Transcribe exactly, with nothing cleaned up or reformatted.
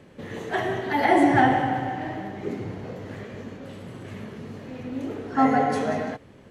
الأزهر. How about you?